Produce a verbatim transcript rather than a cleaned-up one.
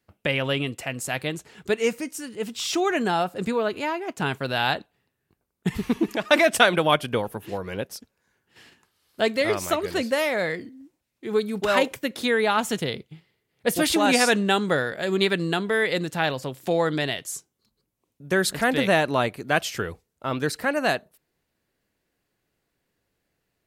bailing in ten seconds. But if it's if it's short enough and people are like, yeah, I got time for that. I got time to watch a door for four minutes. Like, there's oh something goodness. there where you well, pike the curiosity. Especially well, plus, when you have a number. When you have a number in the title, so four minutes. There's that's kind big. of that, like, that's true. Um, there's kind of that